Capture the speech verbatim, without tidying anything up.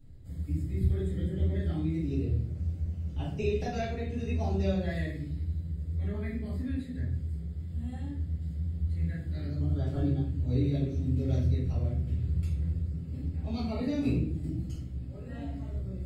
Piece piece করে ছোট ছোট করে চাউমিনে দিয়ে দেবেন। আর তেলটা দয়া করে একটু যদি কম দেওয়া যায় আর কি, কোনোভাবে কি পসিবল সেটা? হ্যাঁ ঠিক আছে, তাহলে তো কোনো ব্যাপারই না, হয়ে গেল সুন্দর আজকে খাবার। আমার খাবে আমি